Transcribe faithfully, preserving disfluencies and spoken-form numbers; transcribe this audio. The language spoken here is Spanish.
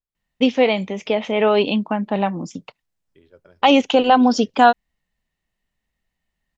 diferentes que hacer hoy en cuanto a la música. Sí, ya tenés Ay, es que la música